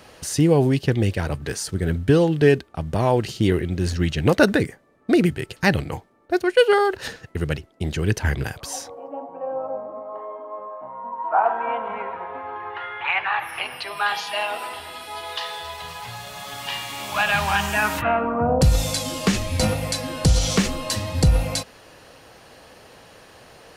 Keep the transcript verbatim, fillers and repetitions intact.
see what we can make out of this. We're going to build it about here in this region. Not that big. Maybe big. I don't know. That's what you heard. Everybody, enjoy the time lapse. And I think to myself, what a wonderful world.